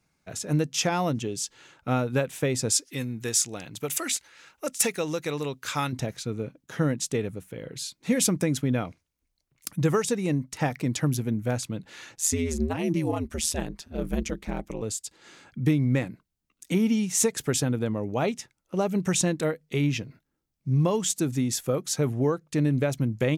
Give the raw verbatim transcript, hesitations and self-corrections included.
and the challenges uh, that face us in this lens. But first, let's take a look at a little context of the current state of affairs. Here's some things we know. Diversity in tech, in terms of investment, sees ninety-one percent of venture capitalists being men. eighty-six percent of them are white, eleven percent are Asian. Most of these folks have worked in investment banking